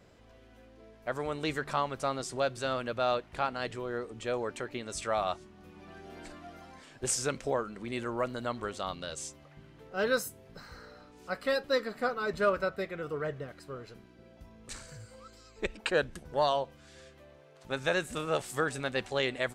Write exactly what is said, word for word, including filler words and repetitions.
Everyone leave your comments on this web zone about Cotton Eye Joe or Turkey in the Straw. This is important. We need to run the numbers on this. I just... I can't think of Cotton Eye Joe without thinking of the Rednecks version. It could... Well... But that is the, the version that they play in every...